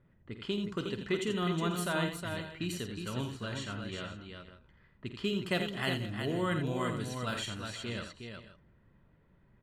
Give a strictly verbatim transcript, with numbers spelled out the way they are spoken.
The king put the pigeon on one side and a piece of his own flesh on the other. The king kept adding more and more of his flesh on the scale.